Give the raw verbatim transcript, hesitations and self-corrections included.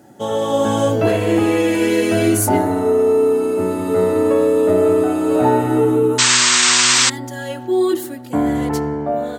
Always knew, and I won't forget.